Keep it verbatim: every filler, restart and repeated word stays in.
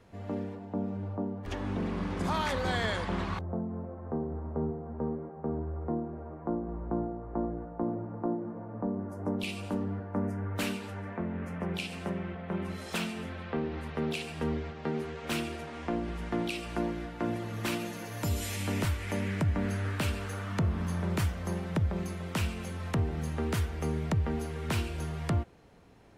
Thailand.